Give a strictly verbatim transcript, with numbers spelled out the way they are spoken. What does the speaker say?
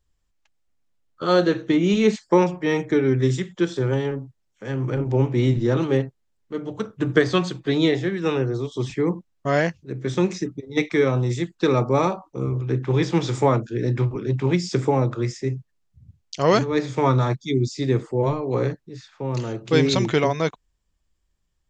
Un des pays, je pense bien que le- l'Égypte serait un, un- un bon pays idéal, mais, mais beaucoup de personnes se plaignaient. J'ai vu dans les réseaux sociaux Ouais. des personnes qui se plaignaient qu'en Égypte, là-bas, euh, les touristes se font agré- les, tou- les touristes se font agresser. Ah ouais? Euh, ouais, ils se font arnaquer aussi des fois, ouais, ils se font Ouais, il me arnaquer semble et que tout. l'arnaque